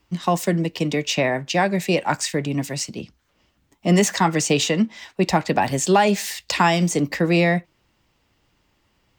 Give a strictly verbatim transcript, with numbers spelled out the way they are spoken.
Halford Mackinder Chair of Geography at Oxford University. In this conversation, we talked about his life, times, and career,